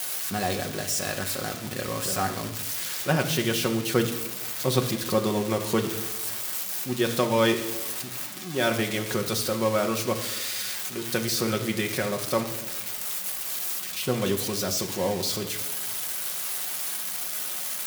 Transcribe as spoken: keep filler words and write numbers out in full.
melegebb lesz errefelebb Magyarországon. Lehetséges úgy, hogy az a titka a dolognak, hogy ugye tavaly nyár végén költöztem be a városba, előtte viszonylag vidéken laktam, és nem vagyok hozzászokva ahhoz, hogy